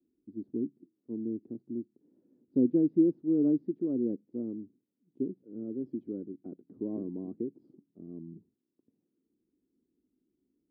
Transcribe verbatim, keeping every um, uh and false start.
this week from their customers. So J C S, where are they situated at, um, Jeff? Uh, they're situated at Carrara Markets. Um,